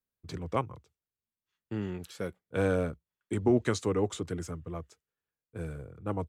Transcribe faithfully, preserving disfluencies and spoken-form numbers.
till något annat. Mm, exakt. Eh, I boken står det också till exempel att eh, när man